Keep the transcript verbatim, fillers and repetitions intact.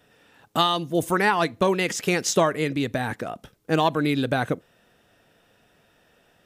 Um, well, for now, like Bo Nix can't start and be a backup, and Auburn needed a backup.